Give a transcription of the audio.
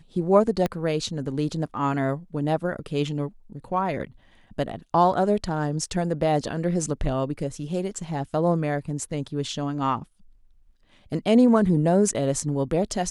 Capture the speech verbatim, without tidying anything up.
He wore the decoration of the Legion of Honor whenever occasion required, but at all other times turned the badge under his lapel because he hated to have fellow Americans think he was showing off. And anyone who knows Edison will bear testimony